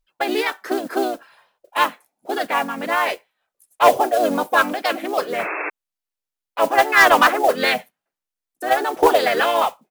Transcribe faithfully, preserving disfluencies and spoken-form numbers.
ไปเรียกคือคืออ่ะผู้จัดการมาไม่ได้เอาคนอื่นมาฟังด้วยกันให้หมดเลยเอาพนักงานออกมาให้หมดเลยจะได้ไม่ต้องพูดหลายๆรอบ